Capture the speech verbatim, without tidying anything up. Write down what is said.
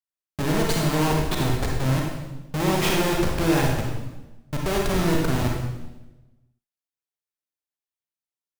Button icon.